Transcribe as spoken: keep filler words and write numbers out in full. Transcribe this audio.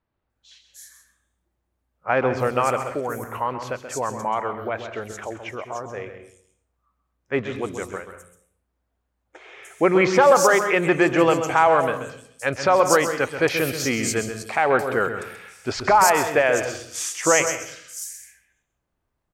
Idols are not a foreign concept to our modern Western culture, are they? They just look different. When we celebrate individual empowerment and celebrate deficiencies in character disguised as strength,